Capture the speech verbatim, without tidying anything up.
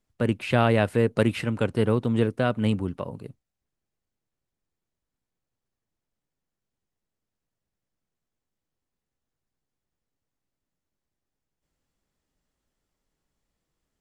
परीक्षा या फिर परिश्रम करते रहो तो मुझे लगता है आप नहीं भूल पाओगे।